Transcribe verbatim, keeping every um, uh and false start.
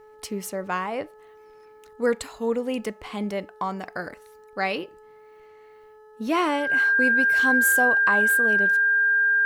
to survive, we're totally dependent on the earth, right? Yet, we've become so isolated